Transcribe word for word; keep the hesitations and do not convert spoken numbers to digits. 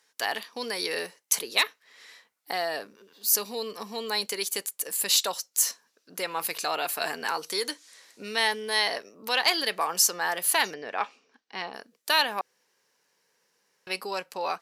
dotter. Hon är ju tre. Eh, så hon, hon har inte riktigt förstått det man förklarar för henne alltid. Men eh, våra äldre barn som är fem nu då. Eh, där har vi går på